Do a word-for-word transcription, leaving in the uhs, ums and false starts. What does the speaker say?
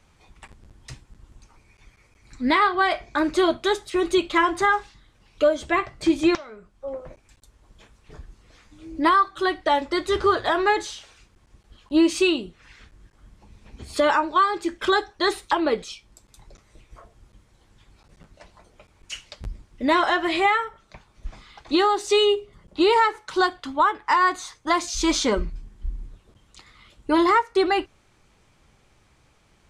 Now wait until this twenty counter goes back to zero. Now click the identical image you see. So I'm going to click this image. Now over here, you will see you have clicked one ad slash session. You'll have to make